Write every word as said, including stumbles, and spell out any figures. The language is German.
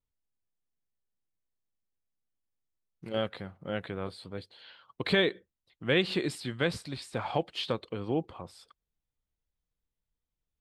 Ja, okay, ja, okay, da hast du recht. Okay, welche ist die westlichste Hauptstadt Europas?